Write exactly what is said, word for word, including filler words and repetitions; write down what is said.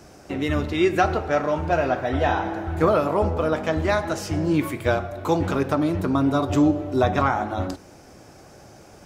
Viene utilizzato per rompere la cagliata. Che vuole rompere la cagliata significa concretamente mandar giù la grana.